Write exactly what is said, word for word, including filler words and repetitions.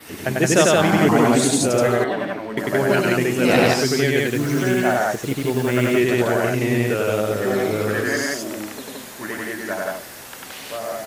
And this is how people used to record things that are familiar that the people made or in the